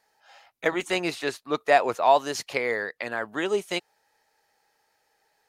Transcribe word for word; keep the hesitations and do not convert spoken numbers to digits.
Everything is just looked at with all this care, and I really think